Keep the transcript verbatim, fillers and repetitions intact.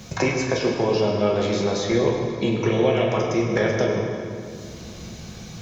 Partits que s'oposen a la legislació inclouen el Partit Verd Europeu.